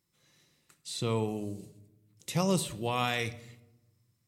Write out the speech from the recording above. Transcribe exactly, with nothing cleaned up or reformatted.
So tell us why